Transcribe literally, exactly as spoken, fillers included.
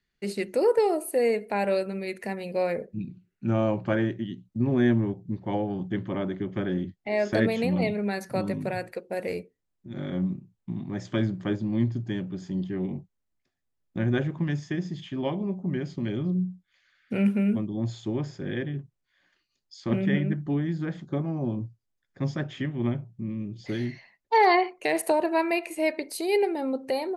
Assistiu tudo ou você parou no meio do caminho igual eu? Não, eu parei. Não lembro em qual temporada que eu parei. É, eu também nem Sétima. lembro mais qual Não, temporada que eu parei. é, mas faz, faz muito tempo, assim, que eu. Na verdade, eu comecei a assistir logo no começo mesmo, Uhum, quando lançou a série. Só que aí uhum. depois vai ficando cansativo, né? Não sei. É, que a história vai meio que se repetindo, mesmo tema.